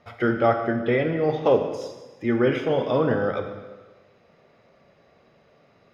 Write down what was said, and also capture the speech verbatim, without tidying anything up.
After Doctor Daniel Holtz, the original owner of